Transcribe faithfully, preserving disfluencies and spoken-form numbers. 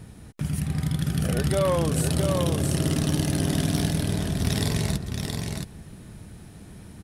There it goes. There it goes.